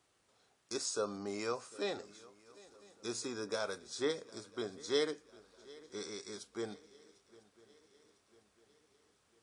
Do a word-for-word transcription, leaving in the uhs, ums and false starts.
It's a meal finish. It's either got a jet, it's been jetted, it, it, it's been